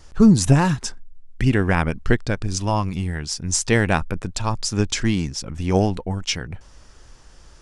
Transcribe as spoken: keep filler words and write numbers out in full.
Who's that? Peter Rabbit pricked up his long ears and stared up at the tops of the trees of the old orchard.